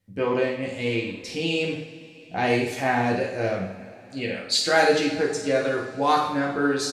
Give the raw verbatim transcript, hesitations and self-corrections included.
building a team. I've had, um, you know, strategy put together, block numbers,